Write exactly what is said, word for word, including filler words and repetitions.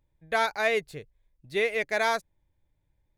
अड्डा अछि जे एकरा